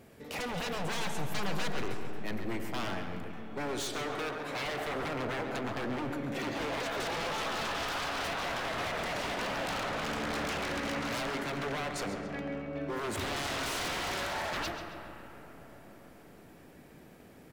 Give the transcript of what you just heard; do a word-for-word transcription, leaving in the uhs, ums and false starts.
Kill Henry Roth in front of everybody. And we find Rose Stoker, hi for one to welcome our new computer officer. Now we come to Watson, who is